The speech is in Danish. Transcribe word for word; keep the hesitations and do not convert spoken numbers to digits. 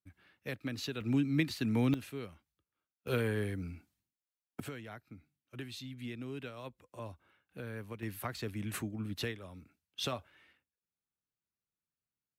at man sætter dem ud mindst en måned før, øh, før jagten. Og det vil sige, at vi er nået derop, og, øh, hvor det faktisk er vilde fugle, vi taler om. Så